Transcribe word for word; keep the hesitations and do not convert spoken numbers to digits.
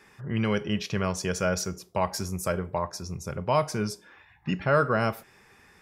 You know, with H T M L, C S S, it's boxes inside of boxes inside of boxes. The paragraph